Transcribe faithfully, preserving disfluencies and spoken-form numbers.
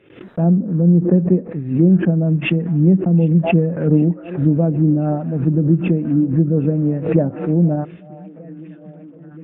Tam no niestety zwiększa nam się niesamowicie ruch z uwagi na wydobycie i wywożenie piasku na